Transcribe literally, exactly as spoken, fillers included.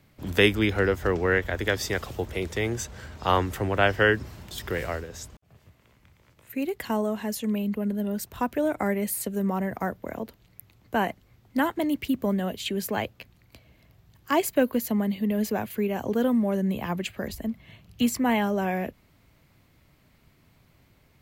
vaguely heard of her work. I think I've seen a couple paintings. Um, from what I've heard, she's a great artist. Frida Kahlo has remained one of the most popular artists of the modern art world, but not many people know what she was like. I spoke with someone who knows about Frida a little more than the average person, Ismael Lara.